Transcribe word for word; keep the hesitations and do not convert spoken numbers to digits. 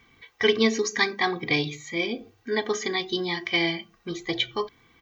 Klidně zůstaň tam, kde jsi, nebo si najdi nějaké místečko,